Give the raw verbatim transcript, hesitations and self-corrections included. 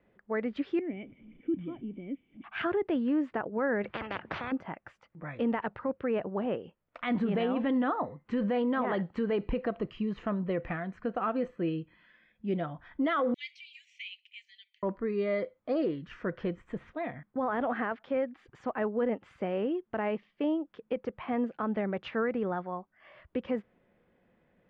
Where did you hear it? Who taught you this? How did they use that word in that context? Right. In that appropriate way? And do they know? even know? Do they know? Yeah. Like, do they pick up the cues from their parents? Because obviously, you know. Now, when do you think is an appropriate age for kids to swear? Well, I don't have kids, so I wouldn't say. But I think it depends on their maturity level. Because